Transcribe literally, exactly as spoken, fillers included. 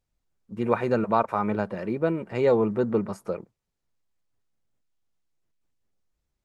دي الوحيدة اللي بعرف اعملها تقريبا، هي والبيض بالبسطرمة.